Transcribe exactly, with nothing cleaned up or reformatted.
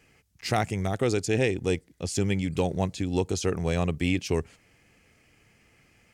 tracking macros, I'd say, hey, like assuming you don't want to look a certain way on a beach or